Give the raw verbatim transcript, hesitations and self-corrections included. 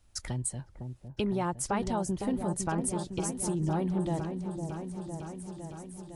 Im Jahr zweitausendfünfundzwanzig ist sie neunhundert.